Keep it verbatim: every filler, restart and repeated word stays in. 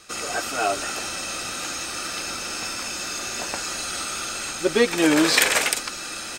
I found the big news